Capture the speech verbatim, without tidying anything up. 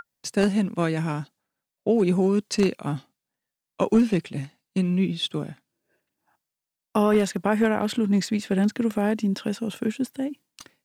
sted hen, hvor jeg har ro i hovedet til at, at udvikle en ny historie. Og jeg skal bare høre dig afslutningsvis, hvordan skal du fejre din tres års fødselsdag?